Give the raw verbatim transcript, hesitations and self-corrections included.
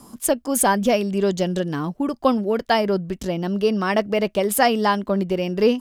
ಓದ್ಸಕ್ಕೂ ಸಾಧ್ಯ ಇಲ್ದಿರೋ ಜನ್ರನ್ನ ಹುಡುಕ್ಕೊಂಡ್ ಓಡ್ತಾ ಇರೋದ್ ಬಿಟ್ರೆ ನಮ್ಗೇನ್ ಮಾಡಕ್ ಬೇರೆ ಕೆಲ್ಸ ಇಲ್ಲ ಅನ್ಕೊಂಡಿದೀರೇನ್ರಿ?!